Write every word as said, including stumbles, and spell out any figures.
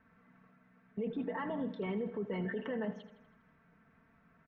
L'équipe américaine posa une réclamation.